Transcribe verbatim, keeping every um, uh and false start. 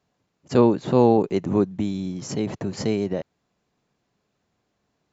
So so it would be safe to say that